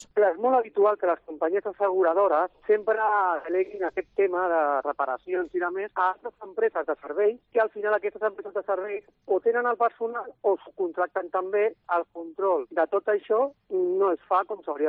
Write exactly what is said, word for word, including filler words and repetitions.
És molt habitual que les companyies asseguradores sempre deleguin aquest tema de reparacions i de més a altres empreses de serveis, que al final aquestes empreses de serveis o tenen el personal o subcontracten també el control de tot això, no es fa com s'hauria